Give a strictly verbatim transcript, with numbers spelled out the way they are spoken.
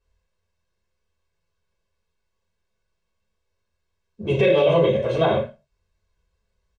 Nintendo de la familia, personal.